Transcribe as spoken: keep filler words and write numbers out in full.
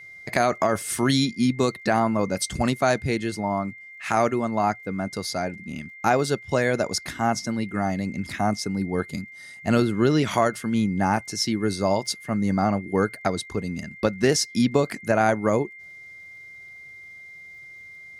Check out our free ebook download that's twenty-five pages long, How to Unlock the Mental Side of the Game. I was a player that was constantly grinding and constantly working, and it was really hard for me not to see results from the amount of work I was putting in. But this ebook that I wrote